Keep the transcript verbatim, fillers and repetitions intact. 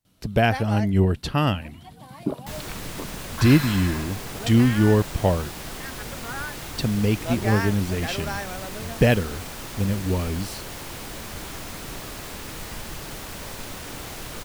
back on your time. Did you do your part to make the organization better than it was